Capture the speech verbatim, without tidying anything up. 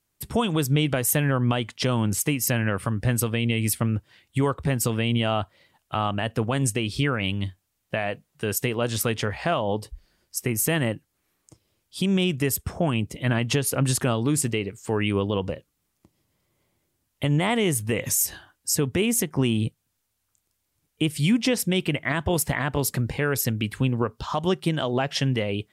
This point was made by Senator Mike Jones, state senator from Pennsylvania. He's from York, Pennsylvania. Um, at the Wednesday hearing that the state legislature held, state senate, he made this point, and I just I'm just going to elucidate it for you a little bit. And that is this. So basically, if you just make an apples to apples comparison between Republican Election Day